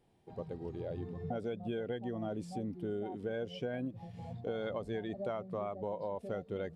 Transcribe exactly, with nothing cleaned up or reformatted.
kategóriáiban. Ez egy regionális szintű verseny, azért itt általában a feltörekvő